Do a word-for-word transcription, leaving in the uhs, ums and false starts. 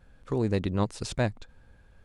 Truly they did not suspect.